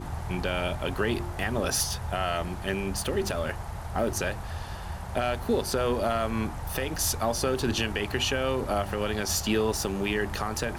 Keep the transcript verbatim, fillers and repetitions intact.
and uh, a great analyst um, and storyteller, I would say. Uh, cool. So um, thanks also to the Jim Bakker Show uh, for letting us steal some weird content